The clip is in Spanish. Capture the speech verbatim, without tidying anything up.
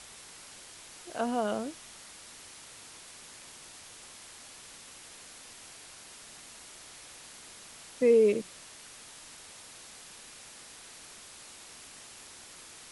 Ajá. Sí.